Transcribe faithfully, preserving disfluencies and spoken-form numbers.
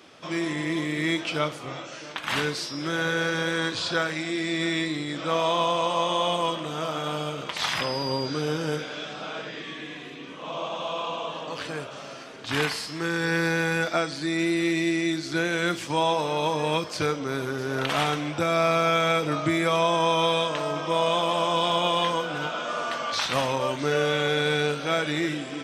میکفن جسم شهیدانت شامل آخه جسم عزیز فاطمه اندر بیابان شام غریب